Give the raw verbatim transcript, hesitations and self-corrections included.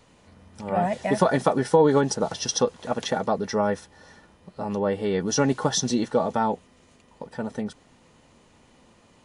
All right. right yeah. Before, in fact, before we go into that, let's just talk, have a chat about the drive on the way here. Was there any questions that you've got about what kind of things